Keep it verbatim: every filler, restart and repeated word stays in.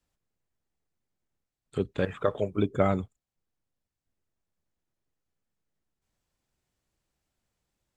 Até ficar complicado.